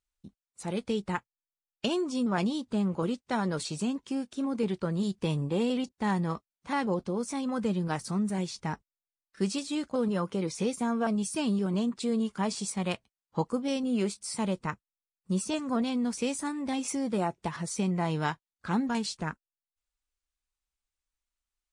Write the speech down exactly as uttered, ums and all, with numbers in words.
されていた。エンジンは にてんごリッターの自然吸気モデルと にてんゼロリッターのターボ搭載モデルが存在した。富士重工における生産はにせんよねん中に開始され、北米に輸出された。にせんごねんの生産台数であったはっせんだいは完売した。